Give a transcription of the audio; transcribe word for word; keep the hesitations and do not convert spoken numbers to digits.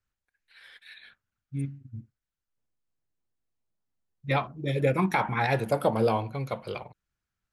อืมเดี๋ยวเดี๋ยวเดี๋ยวต้องกลับมาแล้วเดี๋ยวต้องกลับมาลองต้องกลับมาลอง